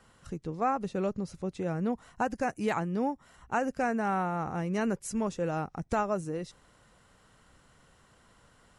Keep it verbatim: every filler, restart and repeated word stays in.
הכי טובה, בשאלות נוספות שיענו. עד כאן, יענו, עד כאן העניין עצמו של האתר הזה.